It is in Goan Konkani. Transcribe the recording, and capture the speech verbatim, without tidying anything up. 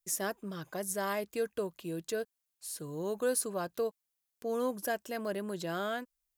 दिसांत म्हाका जाय त्यो टोकियोच्यो सगळ्यो सुवातो पळोवंक जातलें मरे म्हज्यान?